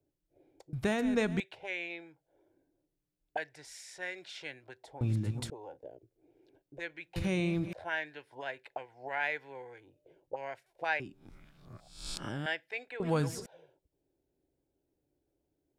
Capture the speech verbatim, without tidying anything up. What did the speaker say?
Then there became a dissension between the two of them. There became kind of like a rivalry or a fight. And I think it was